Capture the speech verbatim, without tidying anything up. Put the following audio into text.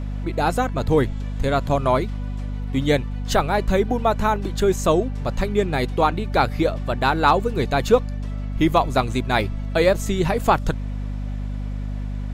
bị đá rát mà thôi, Therathon nói. Tuy nhiên, chẳng ai thấy Bumathan bị chơi xấu mà thanh niên này toàn đi cà khịa và đá láo với người ta trước. Hy vọng rằng dịp này, a ép xê hãy phạt thật